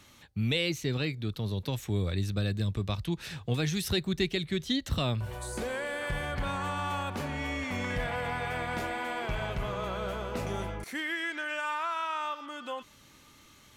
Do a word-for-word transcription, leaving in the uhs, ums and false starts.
Mais c'est vrai que de temps en temps, il faut aller se balader un peu partout. On va juste réécouter quelques titres. C'est ma prière, qu'une larme dans...